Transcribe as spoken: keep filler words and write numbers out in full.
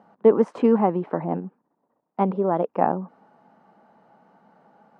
It was too heavy for him, and he let it go.